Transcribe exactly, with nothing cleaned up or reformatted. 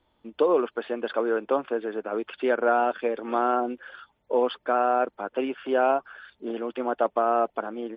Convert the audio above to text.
todos los presidentes que ha habido entonces, desde David Sierra, Germán, Óscar, Patricia, y en la última etapa, para mí,